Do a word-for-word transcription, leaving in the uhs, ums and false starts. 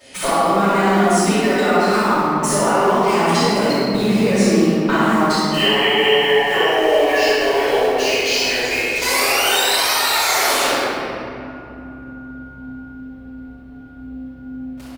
Follow my man on speaker dot com, so I won't have to wait. You hears me? I'm out. Yo, yo, yo, yo, yo, this your boy O G Smithy.